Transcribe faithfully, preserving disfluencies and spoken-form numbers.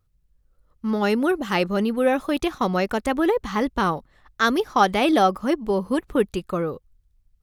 মই মোৰ ভাই ভনীবোৰৰ সৈতে সময় কটাবলৈ ভাল পাওঁ। আমি সদায় লগ হৈ বহুত ফূৰ্তি কৰোঁ।